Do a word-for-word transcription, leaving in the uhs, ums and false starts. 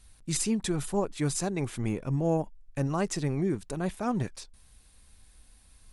You seem to have thought your sending for me a more enlightening move than I found it.